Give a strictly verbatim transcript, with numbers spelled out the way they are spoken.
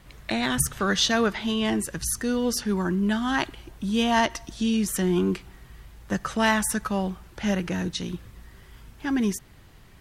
ask for a show of hands of schools who are not yet using the classical pedagogy. How many